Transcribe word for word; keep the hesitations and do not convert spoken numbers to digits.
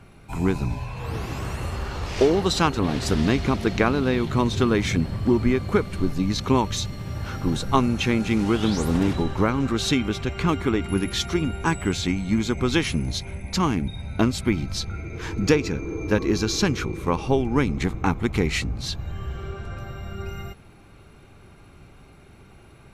Rhythm. All the satellites that make up the Galileo constellation will be equipped with these clocks, whose unchanging rhythm will enable ground receivers to calculate with extreme accuracy user positions, time and speeds, data that is essential for a whole range of applications.